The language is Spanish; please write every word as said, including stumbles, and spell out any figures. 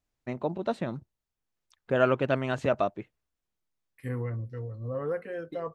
en computación, que era lo que también hacía papi. Qué bueno, qué bueno. La verdad que está